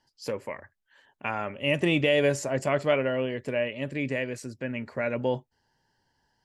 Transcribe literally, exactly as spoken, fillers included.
so far. Um, Anthony Davis, I talked about it earlier today. Anthony Davis has been incredible.